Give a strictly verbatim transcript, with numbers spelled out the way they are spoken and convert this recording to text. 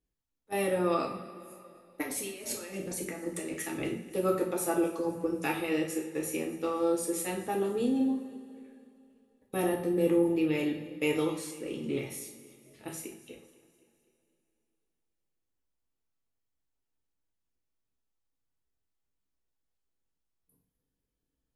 Pero pues sí, eso es básicamente el examen. Tengo que pasarlo con un puntaje de setecientos sesenta lo mínimo para tener un nivel B dos de inglés. Así que